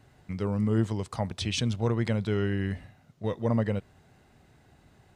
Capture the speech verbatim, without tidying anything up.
the removal of competitions. What are we going to do? What, what am I going to